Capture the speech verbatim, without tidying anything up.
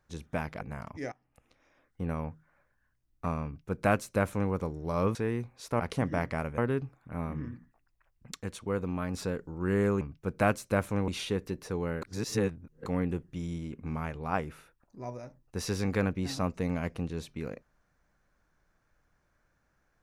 just back at now. Yeah. You know, um, but that's definitely where the love say start. I can't mm-hmm. back out of it. Started. Um, mm-hmm. It's where the mindset really, but that's definitely we shifted to where this is going to be my life. Love that. This isn't going to be yeah. something I can just be like,